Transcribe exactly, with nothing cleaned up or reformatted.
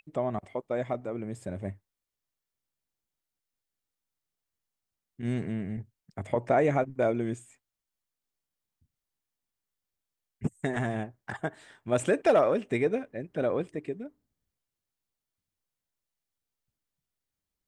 طبعا هتحط اي حد قبل ميسي، انا فاهم. امم هتحط اي حد قبل ميسي. بس انت لو قلت كده، انت لو قلت كده.